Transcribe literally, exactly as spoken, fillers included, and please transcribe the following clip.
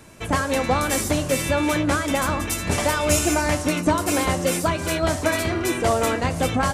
Time you wanna speak to someone might know that we can burn sweet talking magic like we were friends. So no next surprise.